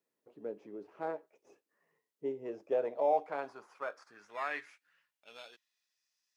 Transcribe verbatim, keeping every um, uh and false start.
documentary was hacked. He is getting all kinds of threats to his life, and that is